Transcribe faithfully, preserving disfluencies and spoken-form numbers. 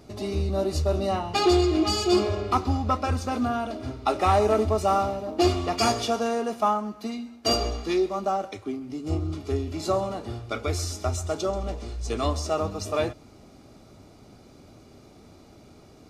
Risparmiare a Cuba per svernare, al Cairo a riposare, e a caccia d'elefanti devo andare, e quindi niente visone per questa stagione, se no sarò costretto